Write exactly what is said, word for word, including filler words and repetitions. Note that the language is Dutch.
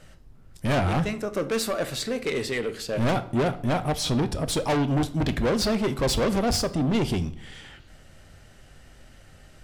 Ja. Ik denk dat dat best wel even slikken is, eerlijk gezegd. Ja, ja, ja absoluut, absoluut. Al moet, moet ik wel zeggen, ik was wel verrast dat hij meeging.